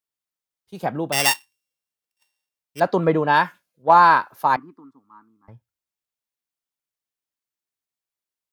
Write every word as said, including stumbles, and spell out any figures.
พี่แคปรูปไปให้แล้วแล้วตุนไปดูนะว่าไฟล์ที่ตุนส่งมามีไหม